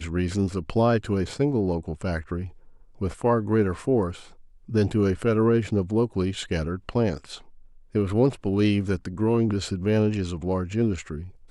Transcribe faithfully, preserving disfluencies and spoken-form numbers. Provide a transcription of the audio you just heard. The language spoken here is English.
These reasons apply to a single local factory with far greater force than to a federation of locally scattered plants. It was once believed that the growing disadvantages of large industry